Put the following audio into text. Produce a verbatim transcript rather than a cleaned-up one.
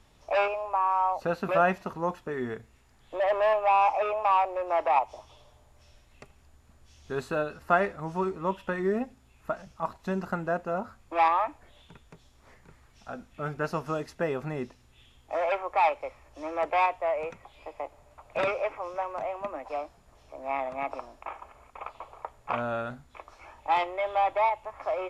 eenmaal... zesenvijftig loks per uur. Nummer, eenmaal nummer dertig. Dus uh, vijf, hoeveel loks per uur? achtentwintig en dertig? Ja. Uh, dat is best wel veel X P, of niet? Uh, even kijken. Nummer dertig is... Even nummer één moment, ja. Ja, dat gaat niet. Uh. En nummer dertig is